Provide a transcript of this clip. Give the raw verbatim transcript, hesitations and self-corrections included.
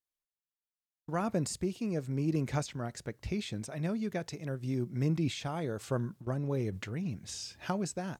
Robin, speaking of meeting customer expectations, I know you got to interview Mindy Shire from Runway of Dreams. How was that?